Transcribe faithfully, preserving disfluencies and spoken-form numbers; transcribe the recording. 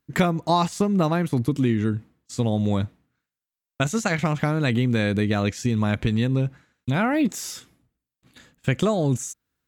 comme awesome de même sur tous les jeux, selon moi. Ça, ça change quand même la game de, de Galaxy, in my opinion. Là. Alright. Fait que là, on